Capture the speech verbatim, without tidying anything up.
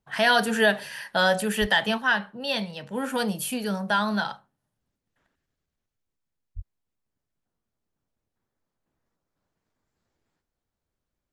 还要就是呃就是打电话面你，也不是说你去就能当的。